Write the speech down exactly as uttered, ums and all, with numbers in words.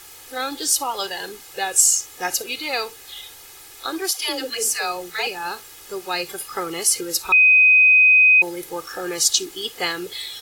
Throne, just swallow them. That's that's what you do. Understandably so, Rhea, the wife of Cronus, who is possible only for Cronus to eat them,